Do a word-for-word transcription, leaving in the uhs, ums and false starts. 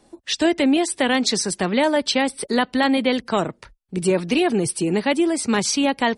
что это место раньше составляло часть Ла Плане дель Корп, где в древности находилась Массия Кальканта.